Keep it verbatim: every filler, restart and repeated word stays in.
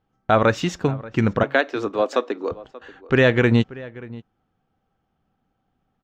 а в российском кинопрокате за двадцатый год при ограничении